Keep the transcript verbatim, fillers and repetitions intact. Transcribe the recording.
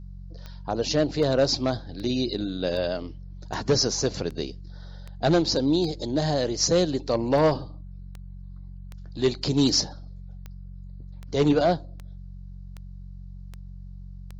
علشان فيها رسمة لأحداث السفر دي. أنا مسميه إنها رسالة الله للكنيسة. تاني بقى،